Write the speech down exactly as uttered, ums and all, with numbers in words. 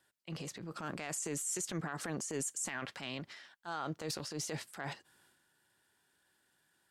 in case people can't guess, is system preferences, sound pane. Um, there's also diff pre-